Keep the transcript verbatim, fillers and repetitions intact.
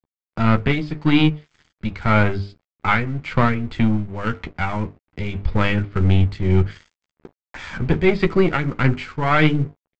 Uh, basically, because I'm trying to work out a plan for me to. But basically, I'm I'm trying